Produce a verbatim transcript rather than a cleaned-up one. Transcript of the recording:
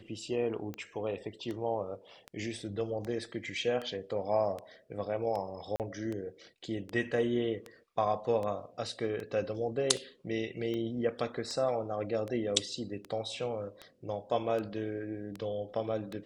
artificielle où tu pourrais effectivement euh, juste demander ce que tu cherches et tu auras vraiment un rendu euh, qui est détaillé par rapport à, à ce que tu as demandé. Mais, mais il n'y a pas que ça, on a regardé, il y a aussi des tensions euh, dans pas mal de, dans pas mal de